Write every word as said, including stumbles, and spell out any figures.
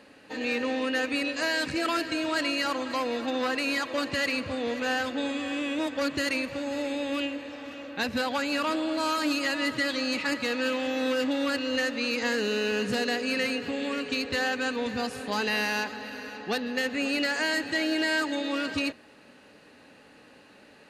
يؤمنون بالآخرة وليرضوه وليقترفوا ما هم مقترفون أفغير الله أبتغي حكما وهو الذي أنزل إليكم الكتاب مفصلا والذين آتيناهم الكتاب